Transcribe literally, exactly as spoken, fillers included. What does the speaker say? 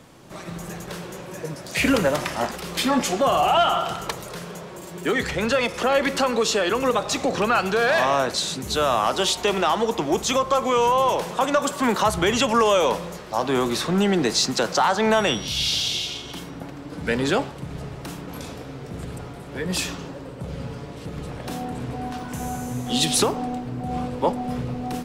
필름 내놔. 아. 필름 줘봐. 여기 굉장히 프라이빗한 곳이야. 이런 걸로 막 찍고 그러면 안 돼. 아 진짜 아저씨 때문에 아무것도 못 찍었다고요. 확인하고 싶으면 가서 매니저 불러와요. 나도 여기 손님인데 진짜 짜증나네. 이씨. 매니저? 매니저. 이집서? 뭐?